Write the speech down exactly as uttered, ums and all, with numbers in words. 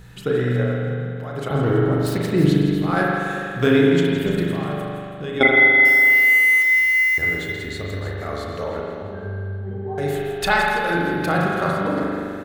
say, uh, by the time they were, what, sixteen, sixty-five, they used to be fifty-five. They get sixty something like thousand dollars. They've taxed, uh, taxed the cost of living.